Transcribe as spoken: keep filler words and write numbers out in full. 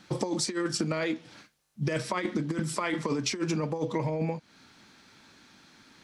folks here tonight that fight the good fight for the children of Oklahoma.